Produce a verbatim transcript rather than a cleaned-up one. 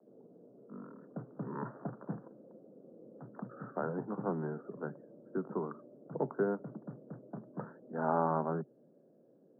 Weiß ich noch an mir ist weg. Spiel zurück. Okay. Ja, weil ich